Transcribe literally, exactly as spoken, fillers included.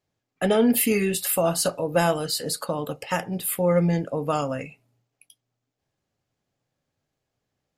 An unfused fossa ovalis is called a patent foramen ovale.